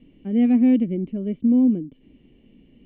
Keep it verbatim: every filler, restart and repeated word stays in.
I never heard of him till this moment.